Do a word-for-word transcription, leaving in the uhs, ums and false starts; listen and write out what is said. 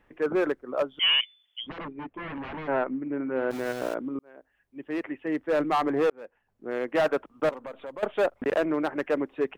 كذلك الاشجار الزيتون معناها من من النفايات اللي يسيب فيها المعمل هذا قاعده تضر برشا برشا، لانه نحن كمتساكنين